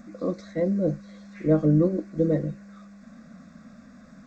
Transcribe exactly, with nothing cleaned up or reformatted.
entraînent leur lot de malheurs.